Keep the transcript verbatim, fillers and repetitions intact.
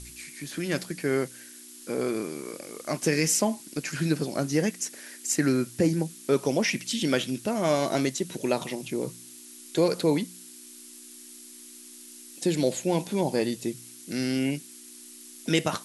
tu, tu soulignes un truc euh, euh, intéressant, tu le soulignes de façon indirecte, c'est le paiement. Euh, quand moi je suis petit, j'imagine pas un, un métier pour l'argent, tu vois. Toi, toi oui? Tu sais, je m'en fous un peu en réalité. Hum. Mais par